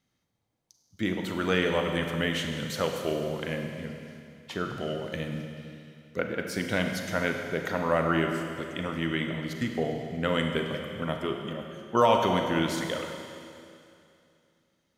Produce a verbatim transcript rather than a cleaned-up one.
be able to relay a lot of the information that was helpful and, you know, charitable, and but at the same time, it's kind of the camaraderie of like interviewing all these people, knowing that like we're not the, you know, we're all going through this together.